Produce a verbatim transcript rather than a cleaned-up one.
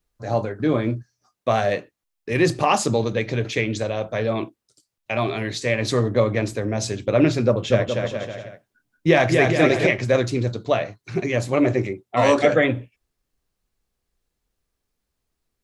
the hell they're doing, but it is possible that they could have changed that up. I don't, I don't understand. I sort of go against their message, but I'm just gonna double check. Double, check, double check, check, check. Yeah, because yeah, they, yeah, they can't because the other teams have to play. Yes. What am I thinking? All oh, right, okay. My brain.